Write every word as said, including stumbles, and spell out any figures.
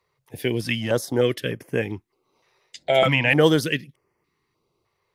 If it was a yes, no type thing. Um, I mean, I know there's a,